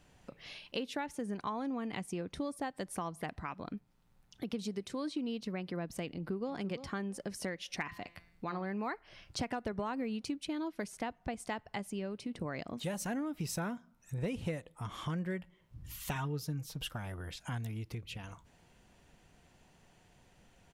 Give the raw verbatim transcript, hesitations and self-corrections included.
Ahrefs is an all-in-one S E O toolset that solves that problem. It gives you the tools you need to rank your website in Google and get tons of search traffic. Want to learn more? Check out their blog or YouTube channel for step-by-step S E O tutorials. Jess, I don't know if you saw, they hit one hundred thousand subscribers on their YouTube channel.